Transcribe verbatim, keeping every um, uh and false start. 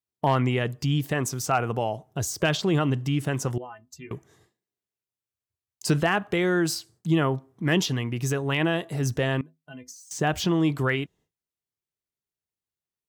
on the uh, defensive side of the ball, especially on the defensive line too. So that bears, you know, mentioning because Atlanta has been an exceptionally great